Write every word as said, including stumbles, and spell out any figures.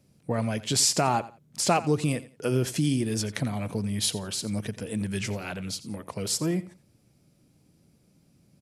where I'm like, just stop. Stop looking at the feed as a canonical news source and look at the individual atoms more closely.